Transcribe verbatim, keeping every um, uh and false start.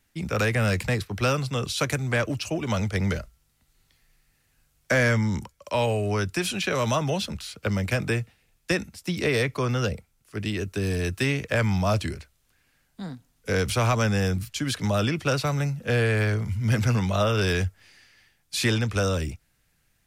fint, og der ikke er noget knas på pladen og sådan noget, så kan den være utrolig mange penge værd. Øhm, og det synes jeg var meget morsomt, at man kan det. Den sti er jeg ikke gået ned af, fordi at, øh, det er meget dyrt. Mm. Øh, så har man øh, typisk en meget lille pladesamling, øh, men med nogle meget øh, sjældne plader i.